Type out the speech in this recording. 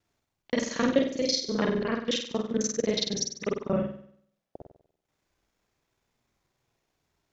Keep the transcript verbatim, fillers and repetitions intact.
Es handelt sich um ein nachgesprochenes Gedächtnisprotokoll.